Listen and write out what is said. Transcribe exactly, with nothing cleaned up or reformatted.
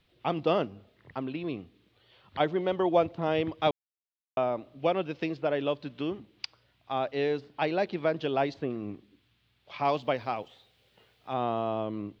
I'm done. I'm leaving. I remember one time, I, um, one of the things that I love to do uh, is I like evangelizing house by house. Um,